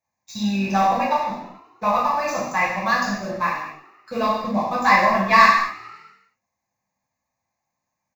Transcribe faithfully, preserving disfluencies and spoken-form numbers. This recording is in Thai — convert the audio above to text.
ทีเราก็ไม่ต้องเราก็ต้องไม่สนใจเขามากจนเกินไปคือเราคุณหมอเข้าใจว่ามันยาก